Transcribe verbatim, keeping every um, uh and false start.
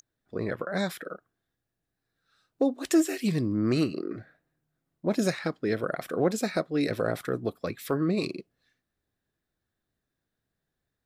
happily ever after. Well, what does that even mean? What is a happily ever after? What does a happily ever after look like for me?